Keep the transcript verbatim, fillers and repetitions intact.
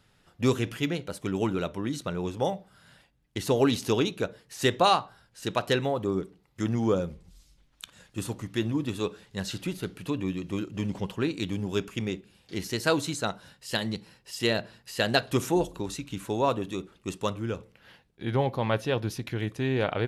de réprimer, parce que le rôle de la police, malheureusement, et son rôle historique, c'est pas, c'est pas tellement de, de nous, euh, de s'occuper de nous, de, et ainsi de suite, c'est plutôt de, de, de, de nous contrôler et de nous réprimer. Et c'est ça aussi, c'est un, c'est un, c'est un, c'est un acte fort aussi qu'il faut voir de, de, de ce point de vue-là. Et donc, en matière de sécurité, avec